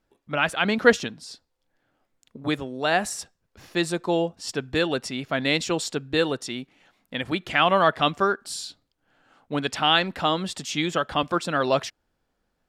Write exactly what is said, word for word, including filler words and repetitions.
but I, I mean Christians, with less physical stability, financial stability, and if we count on our comforts, when the time comes to choose our comforts and our luxury,